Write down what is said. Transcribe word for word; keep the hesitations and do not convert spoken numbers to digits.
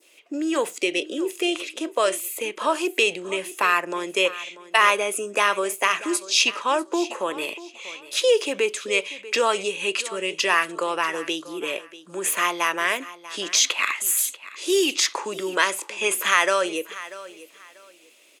میفته به این فکر که با سپاه بدون فرمانده بعد از این دوازده روز چیکار بکنه. کیه که بتونه جای هکتور جنگاور رو بگیره؟ مسلماً هیچ کس. هیچ کدوم از پسرای